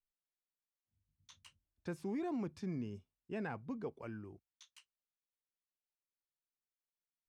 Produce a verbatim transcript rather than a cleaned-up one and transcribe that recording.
Taswirar mutum ne yana buga ƙwallo.